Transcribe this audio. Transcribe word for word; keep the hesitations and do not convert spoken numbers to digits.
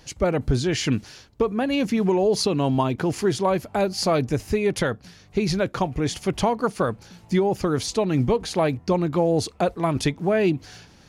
much better position. But many of you will also know Michael for his life outside the theatre. He's an accomplished photographer, the author of stunning books like Donegal's Atlantic Way.